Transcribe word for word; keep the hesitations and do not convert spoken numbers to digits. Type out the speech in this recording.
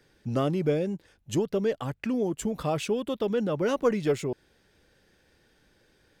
નાની બહેન, જો તમે આટલું ઓછું ખાશો તો તમે નબળાં પડી જશો.